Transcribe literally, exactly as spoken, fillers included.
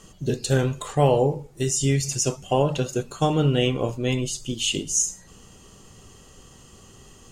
The term "kraul" is used as a part of the common name of many species.